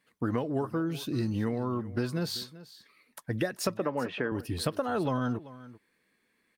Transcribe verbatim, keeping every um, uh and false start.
remote workers in your business, I got something I want to share with you. Something I learned